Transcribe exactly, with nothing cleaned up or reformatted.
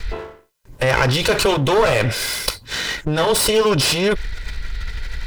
É, a dica que eu dou é não se iludir